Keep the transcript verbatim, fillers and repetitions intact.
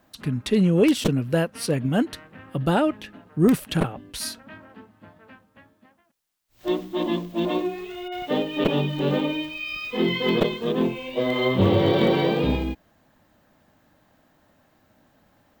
Continuation of that segment about rooftops.